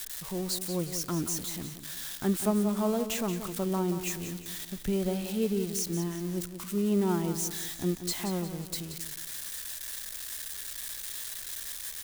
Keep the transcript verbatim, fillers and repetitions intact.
The hoarse voice answered him, and from the hollow trunk of a lime tree appeared a hideous man with green eyes and terrible teeth.